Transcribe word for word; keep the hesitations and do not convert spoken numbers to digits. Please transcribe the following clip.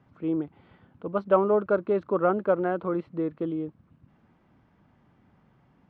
Free में। तो बस डाउनलोड करके इसको रन करना है थोड़ी सी देर के लिए।